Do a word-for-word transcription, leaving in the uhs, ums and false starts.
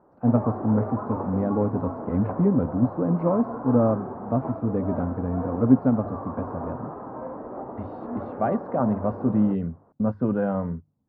Einfach, dass du möchtest, dass mehr Leute das Game spielen, weil du es so enjoyst? Oder was ist so der Gedanke dahinter? Oder willst du einfach, dass die besser werden? Ich, ich weiß gar nicht, was so die, was so der,